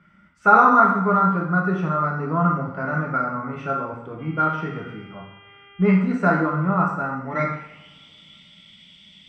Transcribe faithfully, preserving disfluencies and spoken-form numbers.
سلام عرض می‌کنم خدمت شنوندگان محترم برنامه شب آفتابی بخش حرفه‌ای‌ها. مهدی سیاحی‌ها هستم، مربی